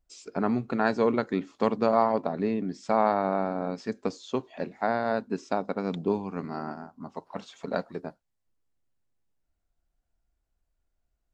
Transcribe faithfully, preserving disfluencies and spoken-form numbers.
انا ممكن عايز اقول لك الفطار ده اقعد عليه من الساعة ستة الصبح لحد الساعة تلاتة الظهر، ما ما فكرش في الاكل ده.